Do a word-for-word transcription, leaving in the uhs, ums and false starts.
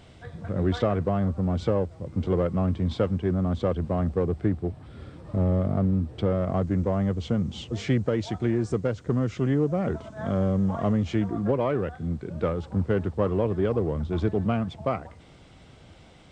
We started buying them for myself up until about nineteen seventy, and then I started buying for other people, uh, and uh, I've been buying ever since. She basically is the best commercial ewe about. Um, I mean, she, what I reckon it does, compared to quite a lot of the other ones, is it'll bounce back.